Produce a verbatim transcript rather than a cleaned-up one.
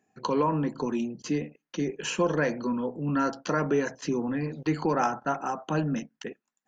Colonne corinzie che sorreggono una trabeazione decorata a palmette.